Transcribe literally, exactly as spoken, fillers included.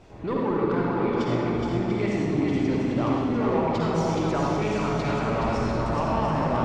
如果有看过以前 U B S 的就知道，因为网上是一张非常